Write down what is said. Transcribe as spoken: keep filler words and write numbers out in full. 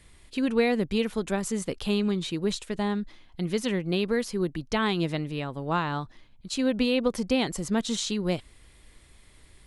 He would wear the beautiful dresses that came when she wished for them, and visit her neighbors who would be dying of envy all the while, and she would be able to dance as much as she wished.